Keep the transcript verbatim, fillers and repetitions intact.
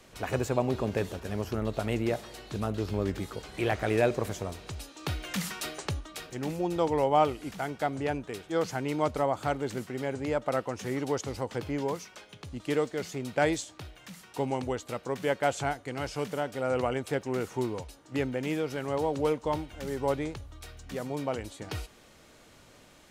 La gente se va muy contenta, tenemos una nota media de más de un nueve y pico. Y la calidad del profesorado. En un mundo global y tan cambiante, yo os animo a trabajar desde el primer día para conseguir vuestros objetivos y quiero que os sintáis como en vuestra propia casa, que no es otra que la del Valencia Club de Fútbol. Bienvenidos de nuevo, welcome everybody y Amunt Valencia.